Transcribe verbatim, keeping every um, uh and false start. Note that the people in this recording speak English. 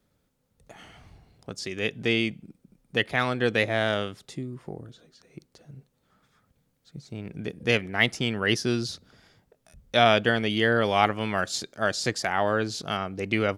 let's see, they they their calendar, they have two, four, six, eight, ten, sixteen. They have nineteen races uh, during the year. A lot of them are are six hours. Um, they do have